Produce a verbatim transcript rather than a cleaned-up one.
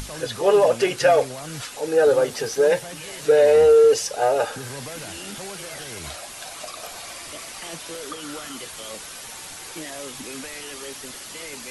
There's quite a lot of detail on the elevators there. There's uh, absolutely wonderful. You know, Roberta was very, very